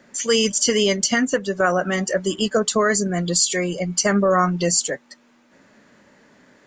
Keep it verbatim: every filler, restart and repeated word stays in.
This leads to the intensive development of the ecotourism industry in Temburong district.